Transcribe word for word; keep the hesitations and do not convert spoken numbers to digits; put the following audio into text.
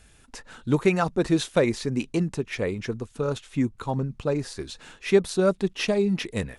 Looking up at his face in the interchange of the first few commonplaces, she observed a change in it.